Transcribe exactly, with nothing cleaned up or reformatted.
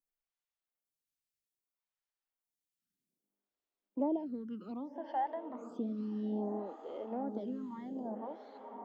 لا، لأ، هو بيبقى رز فعلًا، بس يعني نوع تقريبًا معيّن من الرز